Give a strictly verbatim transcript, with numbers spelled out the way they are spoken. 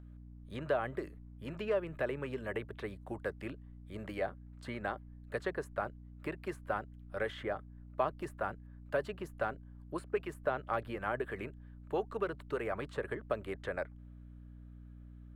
இந்த ஆண்டு இந்தியாவின் தலைமையில் நடைபெற்ற இக்கூட்டத்தில் இந்தியா, சீனா, Kazakhstan, Kyrgyzstan, Russia, Pakistan, Tajikistan, Uzbekistan ஆகிய நாடுகளின் போக்குவரத்துத்துறை அமைச்சர்கள் பங்கேற்றனர்.